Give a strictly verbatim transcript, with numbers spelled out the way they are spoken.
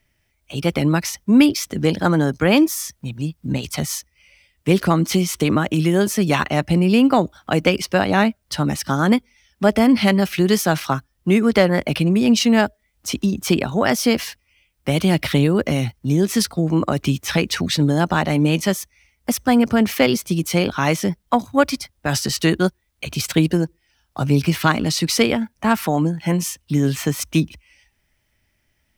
af et af Danmarks mest velrenommerede brands, nemlig Matas. Velkommen til Stemmer i Ledelse. Jeg er Pernille Indgaard, og i dag spørger jeg Thomas Grane, hvordan han har flyttet sig fra nyuddannet akademiingeniør til I T og H R-chef, hvad det har krævet af ledelsesgruppen og de tre tusind medarbejdere i Matas at springe på en fælles digital rejse og hurtigt børste støvet af de stribede, og hvilke fejl og succeser, der har formet hans ledelsesstil.